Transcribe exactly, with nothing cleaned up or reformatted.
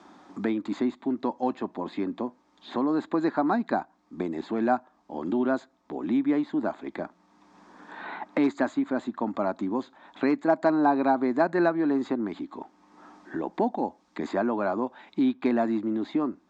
veintiséis punto ocho por ciento, solo después de Jamaica, Venezuela, Honduras, Bolivia y Sudáfrica. Estas cifras y comparativos retratan la gravedad de la violencia en México, lo poco que se ha logrado y que la disminución